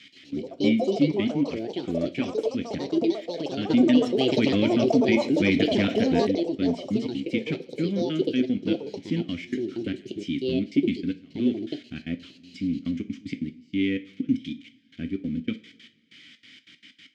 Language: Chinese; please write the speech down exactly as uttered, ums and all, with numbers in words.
以新北市和赵会讲。那今天会和赵副飞为大家带来本期的介绍。之后呢，会和我们的辛老师在一起从心理学的角度来讨论心理当中出现的一些问题，来给我们正